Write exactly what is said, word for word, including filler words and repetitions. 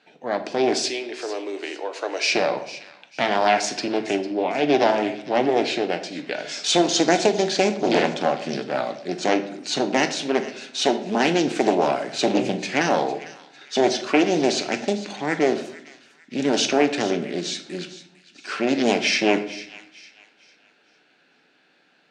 or I'm playing a scene from a movie or from a show, and I'll ask the team, okay, why did I why did I show that to you guys? So so that's exactly what I'm talking about. It's like so that's what it, so mining for the why, so we can tell. So it's creating this. I think part of you know storytelling is is creating a shared